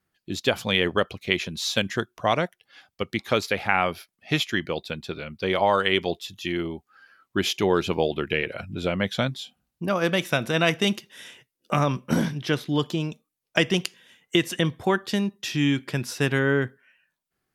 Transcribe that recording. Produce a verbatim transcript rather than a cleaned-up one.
is definitely a replication-centric product, but because they have history built into them, they are able to do restores of older data. Does that make sense? No, it makes sense. And I think um, just looking, I think it's important to consider